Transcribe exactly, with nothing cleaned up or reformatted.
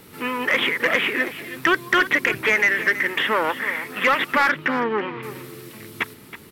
Així, així, tot, tots aquests gèneres de cançó jo els porto